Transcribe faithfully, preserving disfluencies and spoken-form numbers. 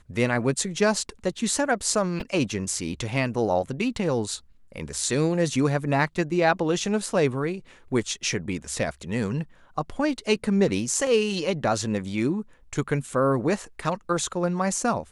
then I would suggest that you set up some agency to handle all the details. And as soon as you have enacted the abolition of slavery, which should be this afternoon, appoint a committee, say a dozen of you, to confer with Count Erskine and myself.